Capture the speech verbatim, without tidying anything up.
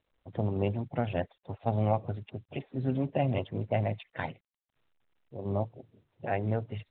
Eu tô no mesmo projeto, tô fazendo uma coisa que eu preciso de internet, minha internet cai. Eu não... Aí meu texto